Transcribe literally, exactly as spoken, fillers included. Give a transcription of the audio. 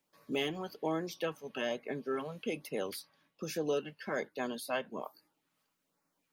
Man with orange duffel bag and girl in pigtails push a loaded cart down a sidewalk.